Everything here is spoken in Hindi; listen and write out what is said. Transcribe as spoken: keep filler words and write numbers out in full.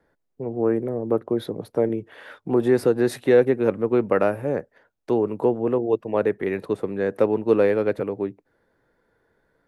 वही ना, बट कोई समझता नहीं। मुझे सजेस्ट किया कि घर में कोई बड़ा है तो उनको बोलो वो तुम्हारे पेरेंट्स को समझाए, तब उनको लगेगा कि चलो कोई